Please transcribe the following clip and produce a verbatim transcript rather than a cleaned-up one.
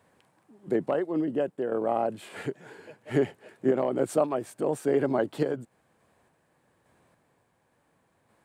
They bite when we get there, Raj. You know, and that's something I still say to my kids.